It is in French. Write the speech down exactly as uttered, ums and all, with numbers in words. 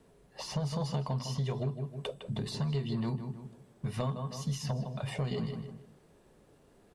cinq cent cinquante-six route de Saint-Gavino, vingt, six cents à Furiani